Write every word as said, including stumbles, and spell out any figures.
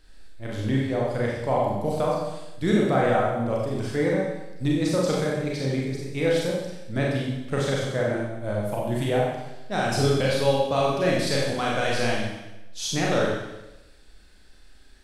Hebben ze nu jouw gerecht Qualcomm kocht dat. Duurde een paar jaar om dat te integreren. Nu is dat zover. De X Elite is de eerste met die processorkernen uh, van Nuvia. Ja, en ze hebben best wel bepaalde claims. Zeg voor mij, wij zijn sneller